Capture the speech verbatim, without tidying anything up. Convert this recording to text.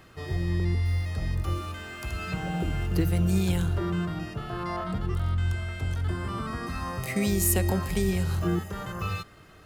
Devenir, puis s'accomplir.